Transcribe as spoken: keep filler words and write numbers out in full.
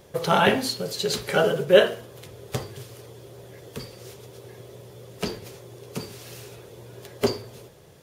Times. Let's just cut it a bit.